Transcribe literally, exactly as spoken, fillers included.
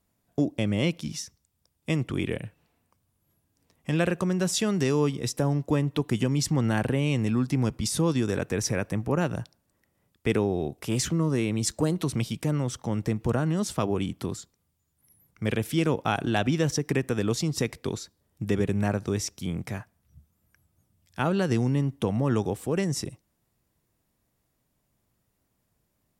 U M X en Twitter. En la recomendación de hoy está un cuento que yo mismo narré en el último episodio de la tercera temporada, pero que es uno de mis cuentos mexicanos contemporáneos favoritos. Me refiero a La vida secreta de los insectos, de Bernardo Esquinca. Habla de un entomólogo forense.